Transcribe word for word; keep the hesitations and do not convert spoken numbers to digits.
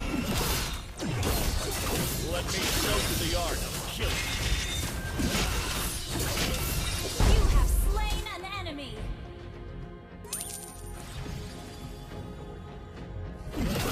Let me show you the art of killing. You have slain an enemy.